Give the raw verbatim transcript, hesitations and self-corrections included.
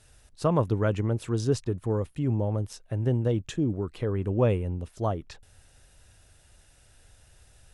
Some of the regiments resisted for a few moments, and then they too were carried away in the flight.